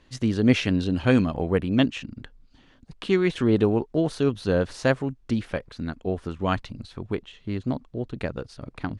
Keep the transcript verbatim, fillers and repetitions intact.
these emissions in Homer already mentioned, the curious reader will also observe several defects in that author's writings for which he is not altogether so accountable.